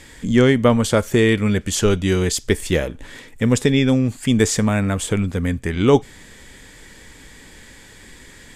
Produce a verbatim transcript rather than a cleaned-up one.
Y hoy vamos a hacer un episodio especial. Hemos tenido un fin de semana absolutamente loco.